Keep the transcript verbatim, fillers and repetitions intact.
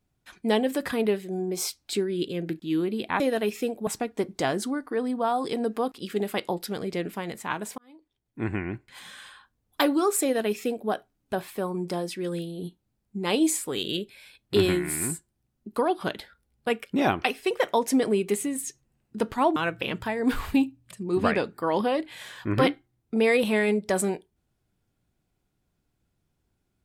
None of the kind of mystery ambiguity aspect that I think aspect that does work really well in the book, even if I ultimately didn't find it satisfying. Mm-hmm. I will say that I think what the film does really nicely is mm-hmm. girlhood. Like, yeah. I think that ultimately this is the problem. Not a vampire movie. It's a movie right. about girlhood. Mm-hmm. But Mary Harron doesn't